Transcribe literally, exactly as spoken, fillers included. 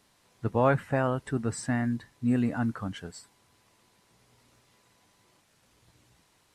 The boy fell to the sand nearly unconscious.